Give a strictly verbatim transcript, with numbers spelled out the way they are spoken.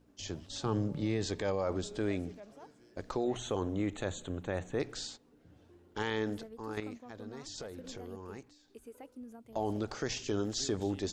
Some years ago I was doing a course on New Testament ethics, and I had an essay to write on the Christian and civil